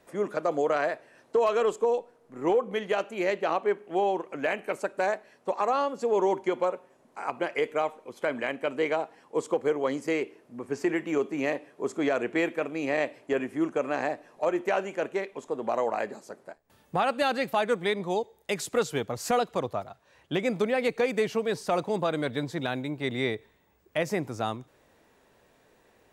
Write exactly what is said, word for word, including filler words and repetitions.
Fuel ख़त्म हो रहा है, तो अगर उसको रोड मिल जाती है जहाँ पे वो लैंड कर सकता है, तो आराम से वो रोड के ऊपर अपना एयरक्राफ्ट उस टाइम लैंड कर देगा। उसको फिर वहीं से फैसिलिटी होती हैं, उसको या रिपेयर करनी है या रिफ्यूल करना है और इत्यादि करके उसको दोबारा उड़ाया जा सकता है। भारत ने आज एक फाइटर प्लेन को एक्सप्रेसवे पर, सड़क पर उतारा, लेकिन दुनिया के कई देशों में सड़कों पर इमरजेंसी लैंडिंग के लिए ऐसे इंतजाम